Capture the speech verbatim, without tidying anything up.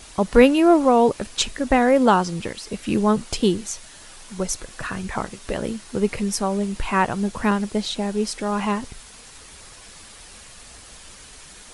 I'll bring you a roll of chickerberry lozenges if you won't tease," whispered kind-hearted Billy, with a consoling pat on the crown of the shabby straw hat.